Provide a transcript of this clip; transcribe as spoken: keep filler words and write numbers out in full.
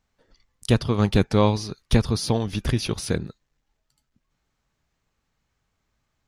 quatre-vingt-quatorze, quatre cents Vitry-sur-Seine